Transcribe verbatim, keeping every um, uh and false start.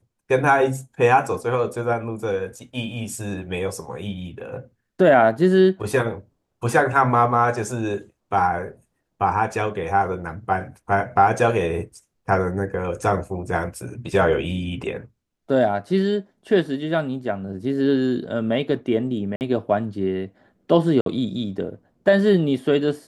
跟他一陪他走最后这段路的意义是没有什么意义的，对啊，其实不像不像他妈妈就是把把他交给他的男伴，把把他交给她的那个丈夫这样子比较有意义一点。对啊，其实确实就像你讲的，其实呃每一个典礼每一个环节都是有意义的，但是你随着